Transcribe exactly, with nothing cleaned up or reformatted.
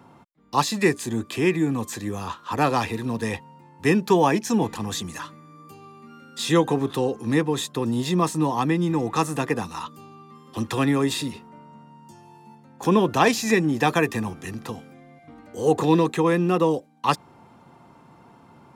足で釣る渓流の釣りは腹が減るので、弁当はいつも楽しみだ。塩昆布と梅干しとニジマスの飴煮のおかずだけだが、本当においしい。この大自然に抱かれての弁当、王侯の共演などあ